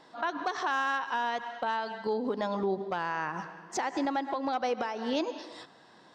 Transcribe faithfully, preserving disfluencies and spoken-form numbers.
pagbaha at pagguho ng lupa. Sa atin naman pong mga baybayin,